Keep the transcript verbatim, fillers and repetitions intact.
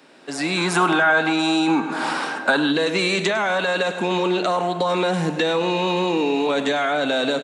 العزيز العليم الذي جعل لكم الأرض مهدا وجعل لكم